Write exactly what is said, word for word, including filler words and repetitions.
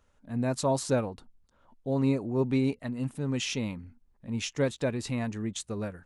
and that's all settled. Only it will be an infamous shame." And he stretched out his hand to reach the letter.